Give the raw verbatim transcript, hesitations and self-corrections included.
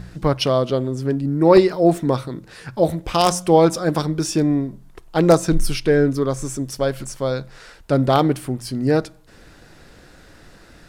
Superchargern, also wenn die neu aufmachen, auch ein paar Stalls einfach ein bisschen anders hinzustellen, sodass es im Zweifelsfall dann damit funktioniert.